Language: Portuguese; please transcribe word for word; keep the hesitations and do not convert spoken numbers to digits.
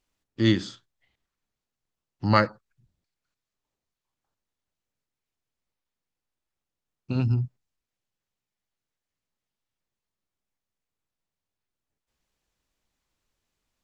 Isso. Mas, uhum,